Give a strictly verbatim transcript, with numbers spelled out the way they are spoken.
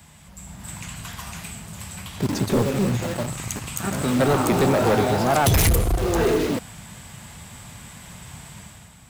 tujuh puluh lebih mek dua ribu lima ratus.